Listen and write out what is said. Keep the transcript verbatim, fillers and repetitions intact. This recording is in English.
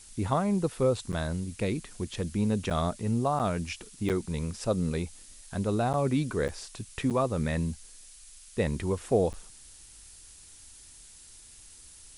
Behind the first man, the gate, which had been ajar, enlarged the opening suddenly, and allowed egress to two other men, then to a fourth.